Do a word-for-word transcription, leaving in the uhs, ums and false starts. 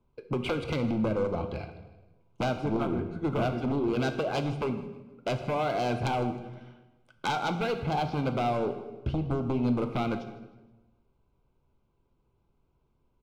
the church can do better about that. Absolutely, absolutely. And I think I just think, as far as how I, I'm very passionate about people being able to find a